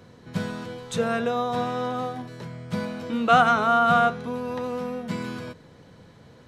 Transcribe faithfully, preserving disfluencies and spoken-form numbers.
चलो बापू